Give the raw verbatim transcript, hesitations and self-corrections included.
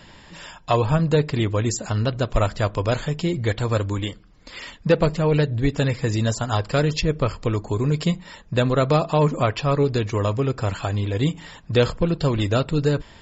او هم د کلیوالي صنعت د پراختیا په برخه کې ګټور بولي. د پکتیا ولایت دوی تنه خزینه صنعتکار چې په خپل کورونو کې د مربا او اچارو د جوړولو کارخانې لري د خپل تولیداتو د